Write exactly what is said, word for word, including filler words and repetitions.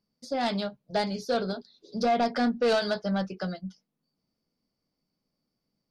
Ese año, Danny Sordo ya era campeón matemáticamente.